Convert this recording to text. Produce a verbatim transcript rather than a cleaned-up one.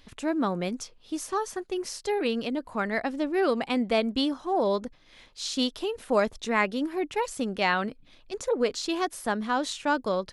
After a moment, he saw something stirring in a corner of the room, and then, behold, she came forth dragging her dressing gown, into which she had somehow struggled.